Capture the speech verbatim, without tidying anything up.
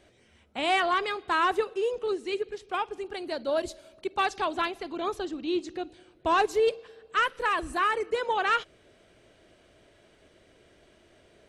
É lamentável, inclusive para os próprios empreendedores, que pode causar insegurança jurídica, pode atrasar e demorar